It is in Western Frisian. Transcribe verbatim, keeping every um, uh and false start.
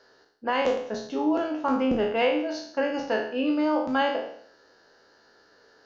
Nei it ferstjoeren fan dyn gegevens krijst er e-mail mei de